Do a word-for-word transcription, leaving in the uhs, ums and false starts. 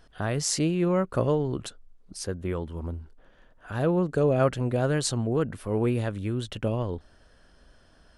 "I see you are cold," said the old woman. "I will go out and gather some wood, for we have used it all."